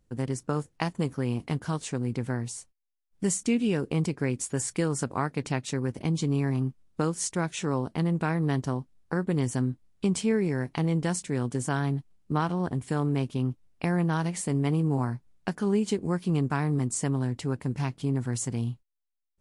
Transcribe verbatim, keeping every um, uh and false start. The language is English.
that is both ethnically and culturally diverse. The studio integrates the skills of architecture with engineering, both structural and environmental, urbanism, interior and industrial design, model and filmmaking, aeronautics and many more, a collegiate working environment similar to a compact university.